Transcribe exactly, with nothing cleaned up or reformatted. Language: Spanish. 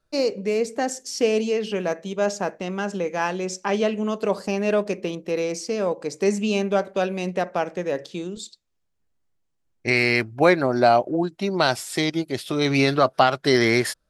de, de estas series relativas a temas legales, ¿hay algún otro género que te interese o que estés viendo actualmente aparte de Accused? Eh, bueno, la última serie que estuve viendo, aparte de esta,